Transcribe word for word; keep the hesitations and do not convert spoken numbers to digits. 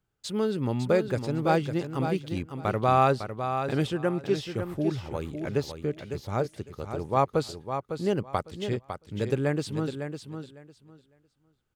یس منٛز ممبئی گژھن واجیٚنہِ امریکی پرواز ایمسٹرڈیم کِس شفول ہوٲیی اڈس پٮ۪ٹھ حفاظتہٕ خٲطرٕ واپس نِنہٕ پتہٕ چھےٚ نیدرلینڈس منٛز